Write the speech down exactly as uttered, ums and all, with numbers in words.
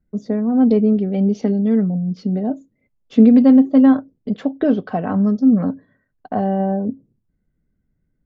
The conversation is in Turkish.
Çalışıyorum ama dediğim gibi endişeleniyorum onun için biraz. Çünkü bir de mesela, e, çok gözü kara, anladın mı? Eee